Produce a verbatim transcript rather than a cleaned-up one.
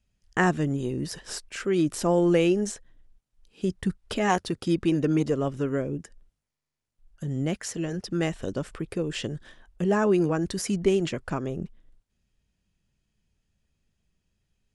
Avenues, streets, all lanes. He took care to keep in the middle of the road. An excellent method of precaution, allowing one to see danger coming.